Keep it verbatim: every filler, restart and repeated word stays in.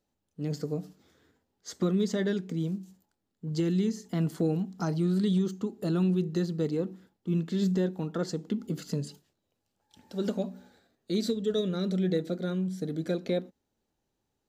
Next देखो, spermicidal cream, jellies and foam are usually use to along with this barrier to increase their contraceptive efficiency. तो बोल देखो यही सब जोड़ा ना धरली डाइफाग्राम, सेर्विकल कैप,